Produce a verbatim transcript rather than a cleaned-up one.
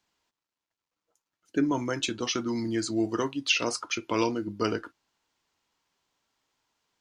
"W tym momencie doszedł mnie złowrogi trzask przypalonych belek."